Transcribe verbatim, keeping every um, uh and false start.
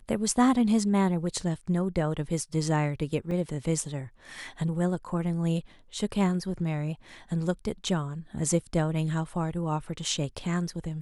There was that in his manner which left no doubt of his desire to get rid of the visitor, and Will accordingly shook hands with Mary and looked at John as if doubting how far to offer to shake hands with him.